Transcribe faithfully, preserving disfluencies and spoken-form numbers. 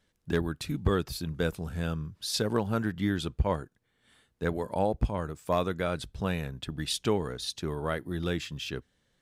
There were two births in Bethlehem several hundred years apart that were all part of Father God's plan to restore us to a right relationship